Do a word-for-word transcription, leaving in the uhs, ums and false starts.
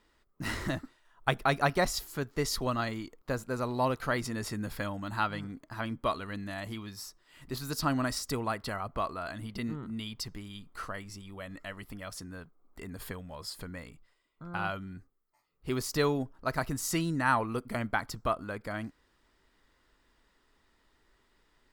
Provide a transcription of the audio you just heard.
I, I I guess for this one, I there's there's a lot of craziness in the film, and having mm. having Butler in there, he was. This was the time when I still liked Gerard Butler, and he didn't mm. need to be crazy when everything else in the in the film was for me. Mm. Um, he was still like I can see now, look going back to Butler, going.